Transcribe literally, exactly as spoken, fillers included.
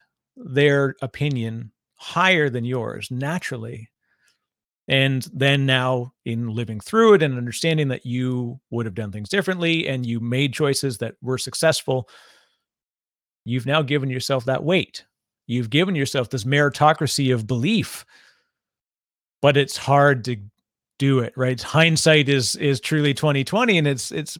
their opinion higher than yours naturally. And then now in living through it and understanding that you would have done things differently and you made choices that were successful, you've now given yourself that weight. You've given yourself this meritocracy of belief, but it's hard to do it, right? Hindsight is is truly twenty twenty, and it's it's